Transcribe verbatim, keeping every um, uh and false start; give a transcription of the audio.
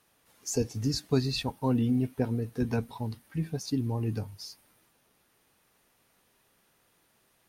Cette disposition en ligne permettait d'apprendre plus facilement les danses.